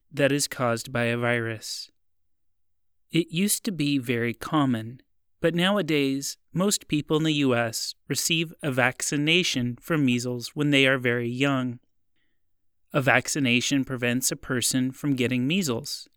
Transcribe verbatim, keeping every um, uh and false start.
that is caused by a virus. It used to be very common, but nowadays, most people in the U S receive a vaccination for measles when they are very young. A vaccination prevents a person from getting measles